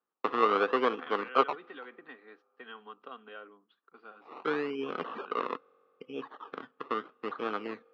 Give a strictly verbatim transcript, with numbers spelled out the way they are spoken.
Lo que sé que en, en pero, ¿viste lo que tiene? Es que tiene un montón de álbumes, cosas así. Sí, eso, eso, eso, eso, eso, eso, eso,